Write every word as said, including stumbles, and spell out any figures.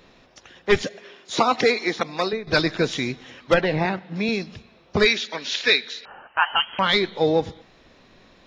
It's satay is a Malay delicacy where they have meat placed on sticks, fried over